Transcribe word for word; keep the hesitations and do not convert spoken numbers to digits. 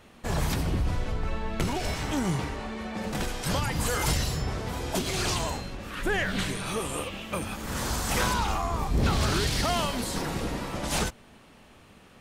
My turn. There. Here it comes.